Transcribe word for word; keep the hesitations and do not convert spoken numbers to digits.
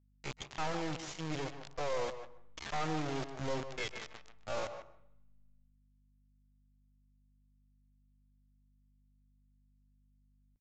The county seat of uh, county is located. Uh,